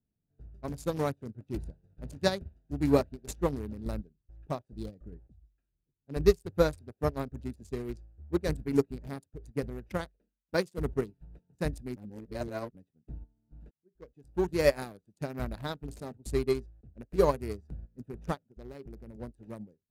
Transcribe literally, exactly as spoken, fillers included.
I'm a songwriter and producer, and today we'll be working at the Strong Room in London, part of the Air Group. And in this, the first of the Frontline Producer series, we're going to be looking at how to put together a track based on a brief sent to me from all the L L management. We've got just forty-eight hours to turn around a handful of sample C Ds and a few ideas into a track that the label are going to want to run with.